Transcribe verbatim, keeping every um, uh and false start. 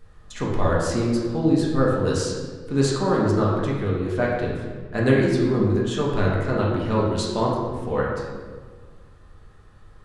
The part seems wholly superfluous, for the scoring is not particularly effective, and there is a room that Chopin cannot be held responsible for it.